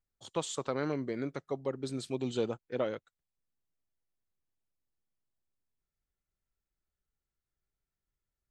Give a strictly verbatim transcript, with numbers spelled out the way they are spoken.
مختصه تماما بان انت تكبر بيزنس موديل زي ده. ايه رايك؟